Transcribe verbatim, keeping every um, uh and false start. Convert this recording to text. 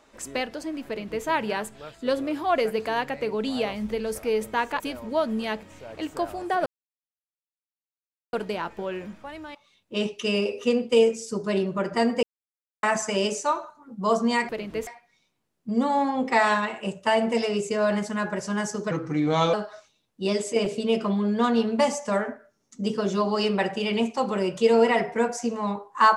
Expertos en diferentes áreas, los mejores de cada categoría, entre los que destaca Steve Wozniak, el cofundador de Apple. Es que gente súper importante hace eso. Wozniak diferentes. Nunca está en televisión, es una persona súper privada y él se define como un non-investor. Dijo, yo voy a invertir en esto porque quiero ver al próximo Apple.